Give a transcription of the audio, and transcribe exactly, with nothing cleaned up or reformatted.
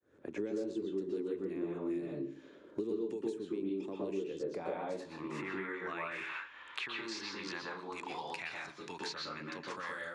Addresses were delivered now and then. Little books were being published as guides to the interior life, curiously resembled the old Catholic books on mental prayer.